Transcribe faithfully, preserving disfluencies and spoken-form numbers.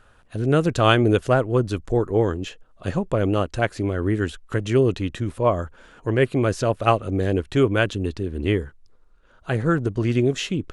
At another time, in the flat woods of Port Orange, I hope I am not taxing my reader's credulity too far, or making myself out a man of too imaginative an ear, I heard the bleating of sheep.